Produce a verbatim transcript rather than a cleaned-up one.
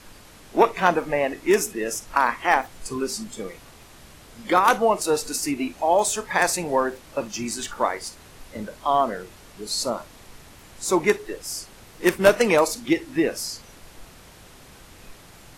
What kind of man is this? I have to listen to him. God wants us to see the all-surpassing worth of Jesus Christ and honor the Son. So get this. If nothing else, get this.